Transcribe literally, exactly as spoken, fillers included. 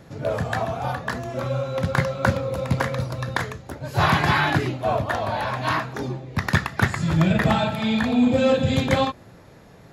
Sinar pagi muda di